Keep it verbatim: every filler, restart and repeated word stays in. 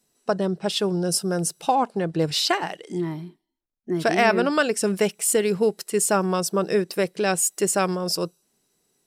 den personen som ens partner blev kär i. Nej. Nej, För även ju... om man liksom växer ihop tillsammans, man utvecklas tillsammans och